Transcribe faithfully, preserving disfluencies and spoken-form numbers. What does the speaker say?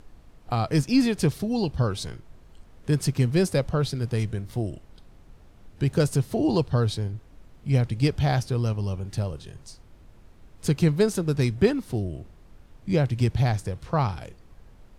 Uh, it's easier to fool a person than to convince that person that they've been fooled. Because to fool a person, you have to get past their level of intelligence. To convince them that they've been fooled, you have to get past their pride.